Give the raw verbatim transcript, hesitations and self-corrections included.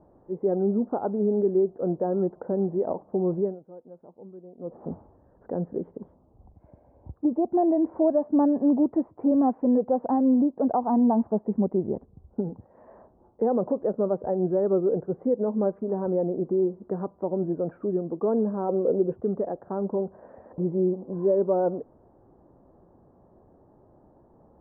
Sie haben ein super Abi hingelegt und damit können Sie auch promovieren und sollten das auch unbedingt nutzen. Das ist ganz wichtig. Wie geht man denn vor, dass man ein gutes Thema findet, das einem liegt und auch einen langfristig motiviert? Hm. Ja, man guckt erstmal, was einen selber so interessiert. Nochmal, viele haben ja eine Idee gehabt, warum sie so ein Studium begonnen haben, eine bestimmte Erkrankung, die sie selber